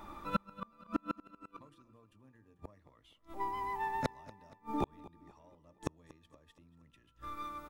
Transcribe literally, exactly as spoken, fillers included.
Most of the boats wintered at Whitehorse, lined up, waiting to be hauled up the ways by steam winches.